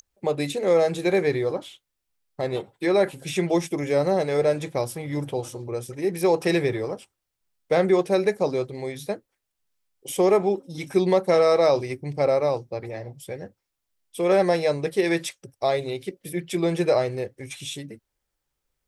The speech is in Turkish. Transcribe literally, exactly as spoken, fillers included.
yapmadığı için öğrencilere veriyorlar. Hani diyorlar ki kışın boş duracağına hani öğrenci kalsın, yurt olsun burası diye. Bize oteli veriyorlar. Ben bir otelde kalıyordum o yüzden. Sonra bu yıkılma kararı aldı. Yıkım kararı aldılar yani bu sene. Sonra hemen yanındaki eve çıktık aynı ekip. Biz üç yıl önce de aynı üç kişiydik.